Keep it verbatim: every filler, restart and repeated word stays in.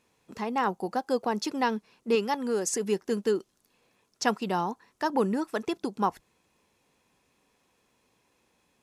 thái nào của các cơ quan chức năng để ngăn ngừa sự việc tương tự. Trong khi đó, các bồn nước vẫn tiếp tục mọc